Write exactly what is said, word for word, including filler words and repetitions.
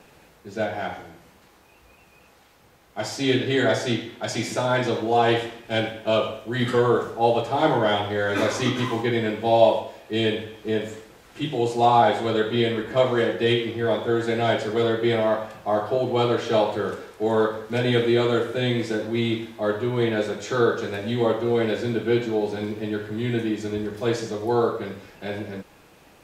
is that happening? I see it here. I see, I see signs of life and of rebirth all the time around here as I see people getting involved in, in people's lives, whether it be in recovery at Dayton here on Thursday nights, or whether it be in our, our cold weather shelter, or many of the other things that we are doing as a church and that you are doing as individuals in, in your communities and in your places of work. And, and, and